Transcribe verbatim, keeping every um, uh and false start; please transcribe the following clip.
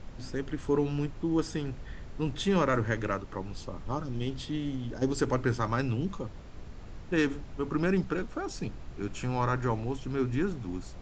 sempre foram muito assim, não tinha horário regrado para almoçar. Raramente. Aí você pode pensar, mas nunca teve. Meu primeiro emprego foi assim. Eu tinha um horário de almoço de meio-dia às duas.